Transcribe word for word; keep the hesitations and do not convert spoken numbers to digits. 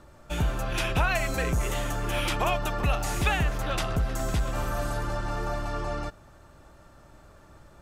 I ain't make it. Off the block. Fast car.